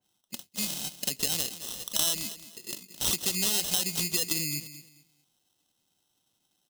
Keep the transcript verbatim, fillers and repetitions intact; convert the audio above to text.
I got it. Um, to know, how did you get in